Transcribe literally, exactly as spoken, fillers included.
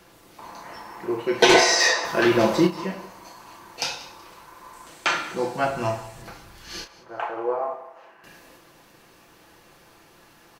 l'autre cuisse à l'identique. Donc maintenant, il va falloir